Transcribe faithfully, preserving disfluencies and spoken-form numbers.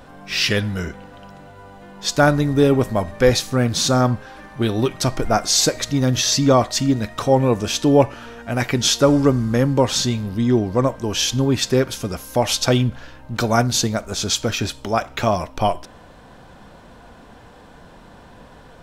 Shenmue. Standing there with my best friend Sam, we looked up at that sixteen inch C R T in the corner of the store, and I can still remember seeing Ryo run up those snowy steps for the first time, glancing at the suspicious black car parked